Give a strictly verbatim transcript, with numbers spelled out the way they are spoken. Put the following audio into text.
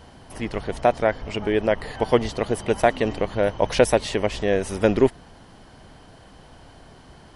Trochę w Tatrach, żeby jednak pochodzić trochę z plecakiem, trochę okrzesać się właśnie z wędrówki.